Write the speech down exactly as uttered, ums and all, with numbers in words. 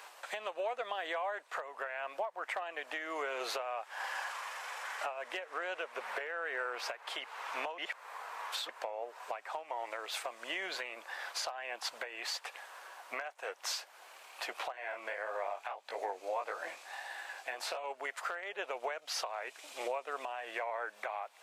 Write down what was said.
In the Water My Yard program, what we're trying to do is uh, uh, get rid of the barriers that keep most people, like homeowners, from using science-based methods to plan their uh, outdoor watering. And so we've created a website, water my yard dot